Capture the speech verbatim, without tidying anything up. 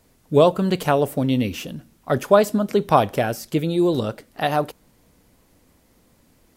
Welcome to California Nation, our twice-monthly podcast giving you a look at how